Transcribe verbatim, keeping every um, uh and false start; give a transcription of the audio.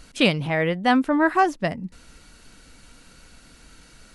She inherited them from her husband.